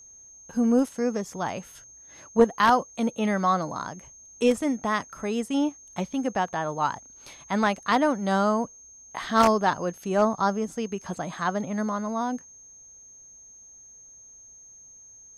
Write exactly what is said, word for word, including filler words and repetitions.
who move through this life without an inner monologue. Isn't that crazy? I think about that a lot. And like, I don't know how that would feel, obviously, because I have an inner monologue.